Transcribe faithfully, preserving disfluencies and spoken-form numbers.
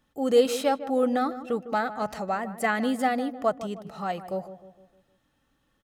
उद्देश्यपूर्ण रूपमा अथवा जानी जानी पतित भएको।